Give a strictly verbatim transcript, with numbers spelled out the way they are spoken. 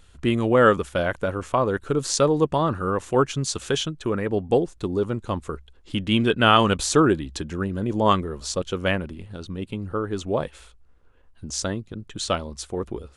being aware of the fact that her father could have settled upon her a fortune sufficient to enable both to live in comfort. He deemed it now an absurdity to dream any longer of such a vanity as making her his wife, and sank into silence forthwith.